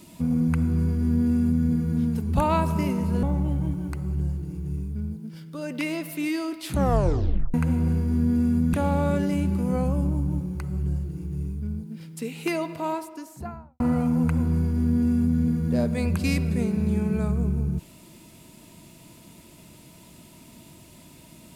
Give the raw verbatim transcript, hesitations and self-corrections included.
The path is long, but if you try, surely grow to heal past the sorrow that been keeping you low.